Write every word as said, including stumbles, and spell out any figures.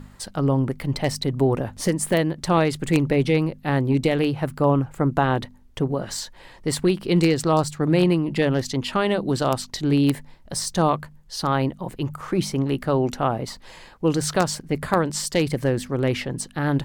along the contested border. Since then, ties between Beijing and New Delhi have gone from bad to worse. This week, India's last remaining journalist in China was asked to leave, a stark sign of increasingly cold ties. We'll discuss the current state of those relations and